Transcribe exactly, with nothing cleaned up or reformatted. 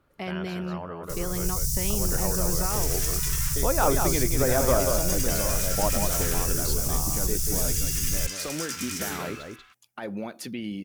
and then feeling not seen as a result. Well, yeah, I was thinking because they have a, like a bottom series. Somewhere deep down, I want to be